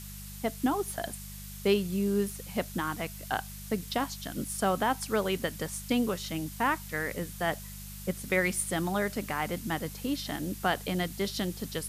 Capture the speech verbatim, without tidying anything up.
hypnosis. They use hypnotic uh, suggestions. So that's really the distinguishing factor, is that it's very similar to guided meditation, but in addition to just